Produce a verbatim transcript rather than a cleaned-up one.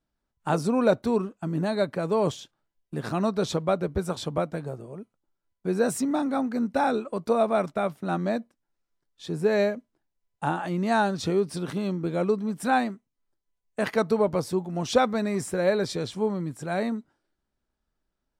עזרו לטור המנהג הקדוש לכנות השבת בפסח שבת הגדול, וזה הסימן גם כן טל, אותו דבר תף למד, שזה העניין שהיו צריכים בגלות מצרים. איך כתוב בפסוק? מושב בני ישראל שישבו במצרים,